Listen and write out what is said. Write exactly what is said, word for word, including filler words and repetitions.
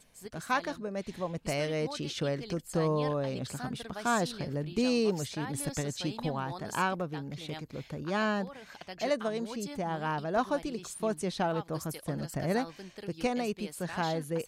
ואחר כך באמת היא כבר מתארת שהיא שואלת אותו, יש לך משפחה, יש לך ילדים, או שהיא מספרת שהיא קוראת על ארבע והיא מנשקת לו את היד. אלה דברים שהיא תיארה, אבל לא יכולתי לקפוץ ישר לתוך הסצנות האלה, וכן הייתי צריכה איזה